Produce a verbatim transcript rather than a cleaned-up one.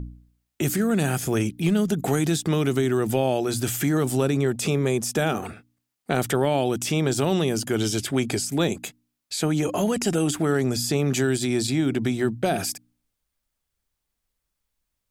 If you're an athlete, you know the greatest motivator of all is the fear of letting your teammates down. After all, a team is only as good as its weakest link, so you owe it to those wearing the same jersey as you to be your best